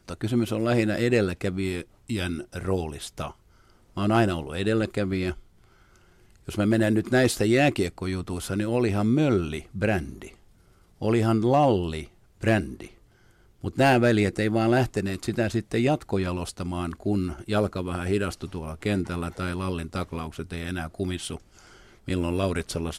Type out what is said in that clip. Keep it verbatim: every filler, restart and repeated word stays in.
Kysymys on lähinnä edelläkävijän roolista. Mä oon aina ollut edelläkävijä. Jos mä menen nyt näistä jääkiekkojutuissa, niin olihan Mölli brändi. Olihan Lalli brändi. Mutta nämä veljet ei vaan lähteneet sitä sitten jatkojalostamaan, kun jalka vähän hidastui tuolla kentällä tai Lallin taklaukset ei enää kumissu, milloin Lauritsalla